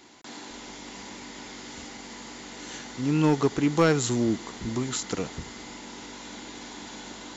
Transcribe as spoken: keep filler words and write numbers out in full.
немного прибавь звук быстро